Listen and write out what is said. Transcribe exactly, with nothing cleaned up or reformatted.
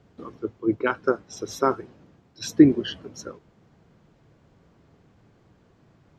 of the Brigata Sassari distinguished themselves.